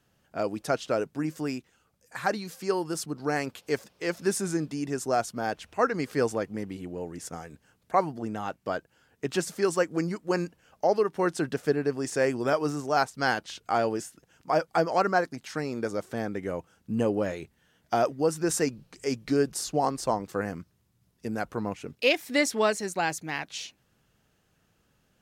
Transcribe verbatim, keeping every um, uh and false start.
Uh, we touched on it briefly. How do you feel this would rank if if this is indeed his last match? Part of me feels like maybe he will resign. Probably not, but it just feels like when you when all the reports are definitively saying, well, that was his last match, I always I, I'm automatically trained as a fan to go, no way. Uh, was this a a good swan song for him in that promotion? If this was his last match,